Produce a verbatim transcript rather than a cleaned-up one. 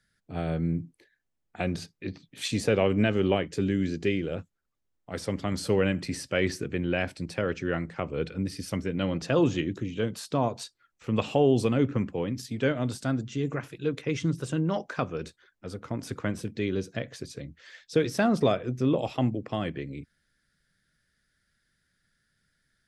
Um, and it, she said, I would never like to lose a dealer. I sometimes saw an empty space that had been left and territory uncovered. And this is something that no one tells you because you don't start from the holes and open points. You don't understand the geographic locations that are not covered as a consequence of dealers exiting. So it sounds like there's a lot of humble pie being eaten.